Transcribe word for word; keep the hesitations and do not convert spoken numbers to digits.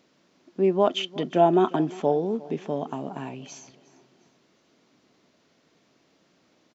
We watched the drama unfold before our eyes.